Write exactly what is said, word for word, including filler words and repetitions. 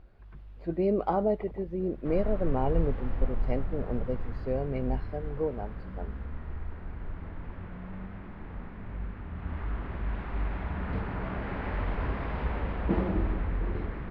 Zudem arbeitete sie mehrere Male mit dem Produzenten und Regisseur Menachem Golan zusammen.